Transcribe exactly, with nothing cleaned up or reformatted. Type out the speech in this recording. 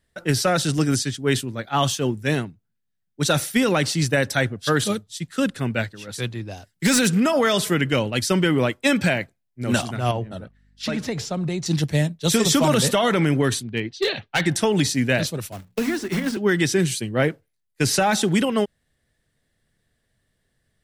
Is Sasha's look at the situation was like, I'll show them, which I feel like she's that type of person. She could, she could come back and wrestle. She could do that. Because there's nowhere else for her to go. Like some people were like, Impact. No, no, she's not no. no, no. She like, could take some dates in Japan. Just she'll, for the she'll fun go to Stardom and work some dates. Yeah. I could totally see that. Just for the fun. But here's, here's where it gets interesting, right? Because Sasha, we don't know